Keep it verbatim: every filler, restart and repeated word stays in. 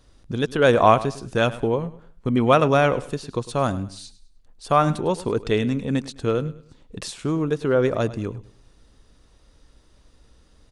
The literary artist, therefore, will be well aware of physical science, science also attaining in its turn its true literary ideal.